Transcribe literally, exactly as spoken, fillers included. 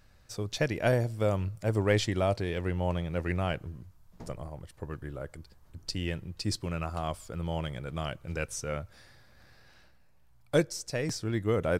So Chatty, I have um, I have a reishi latte every morning and every night. I don't know how much, probably like a tea and a teaspoon and a half in the morning and at night, and that's uh, it tastes really good. I